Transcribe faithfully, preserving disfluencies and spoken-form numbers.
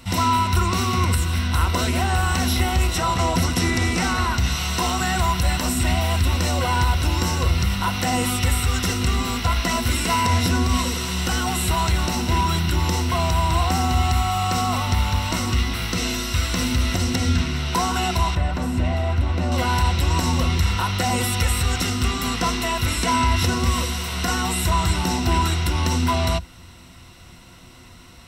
Quadros, amanhã a gente é um novo dia. Pomerão pelo centro, meu lado. Até esqueço de tudo, até viajo. É um sonho muito bom. Como é bom ter você do meu lado. Até esqueço de tudo, até viajo. É um sonho muito bom.